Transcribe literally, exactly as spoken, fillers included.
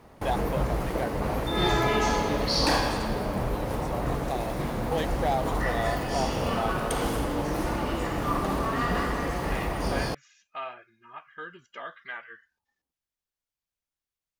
That foot, I think I remember. So, uh, really proud of uh, I've uh, not heard of Dark Matter.